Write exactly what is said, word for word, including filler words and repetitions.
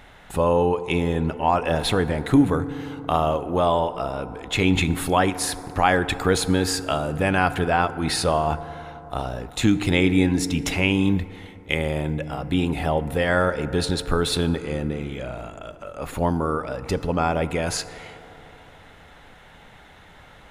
F in uh, sorry Vancouver, uh, well, uh, changing flights prior to Christmas. Uh, then after that, we saw uh, two Canadians detained and uh, being held there, a business person and a, uh, a former uh, diplomat, I guess.